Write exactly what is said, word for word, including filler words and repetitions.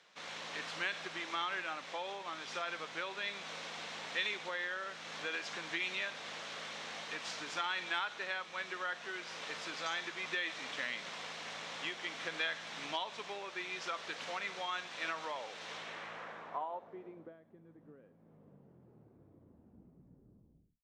It's meant to be mounted on a pole on the side of a building, anywhere that is convenient. It's designed not to have wind directors. It's designed to be daisy chained. You can connect multiple of these, up to twenty-one in a row, all feeding back into the grid.